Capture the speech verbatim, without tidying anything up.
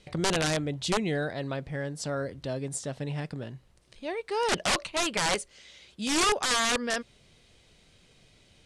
Heckerman, and I am a junior, and my parents are Doug and Stephanie Heckerman. Very good. Okay, guys. You are mem-